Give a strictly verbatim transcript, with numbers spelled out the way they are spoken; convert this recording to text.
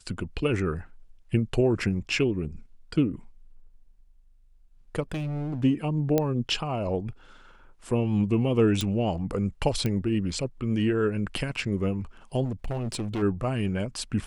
took a pleasure in torturing children, too, cutting the unborn child from the mother's womb and tossing babies up in the air and catching them on the points of their bayonets before